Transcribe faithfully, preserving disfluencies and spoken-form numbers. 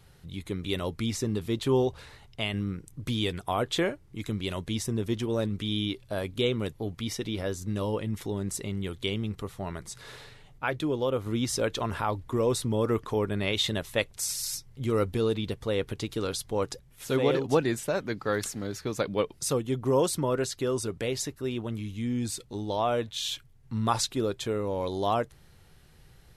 You can be an obese individual and be an archer. You can be an obese individual and be a gamer. Obesity has no influence in your gaming performance. I do a lot of research on how gross motor coordination affects your ability to play a particular sport. So what what is that, the gross motor skills? Like what? So your gross motor skills are basically when you use large musculature or large